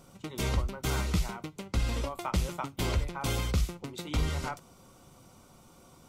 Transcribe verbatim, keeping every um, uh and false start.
คิดถึงทุกคนมากๆเลยครับก็ฝากเนื้อฝากตัวด้วยครับผมชิงนะครับ